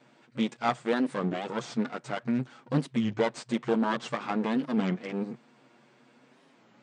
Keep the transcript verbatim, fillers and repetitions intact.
mit Abwehren von russischen Attacken und Bilbert diplomatisch verhandeln, um ein Ende